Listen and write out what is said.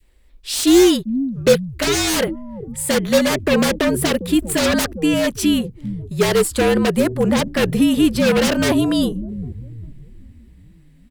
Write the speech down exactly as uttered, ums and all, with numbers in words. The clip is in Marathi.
शी, बेकार. सडलेल्या टोमॅटोंसारखी चव लागतेय याची. या रेस्टॉरंटमध्ये पुन्हा कधीही जेवणार नाही मी.